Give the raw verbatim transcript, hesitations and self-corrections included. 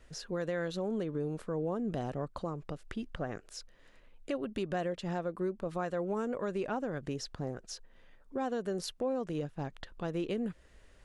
where there is only room for one bed or clump of peat plants. It would be better to have a group of either one or the other of these plants, rather than spoil the effect by the in